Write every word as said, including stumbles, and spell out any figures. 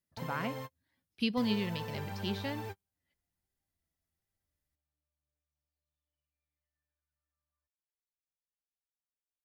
to buy. People need you to make an invitation.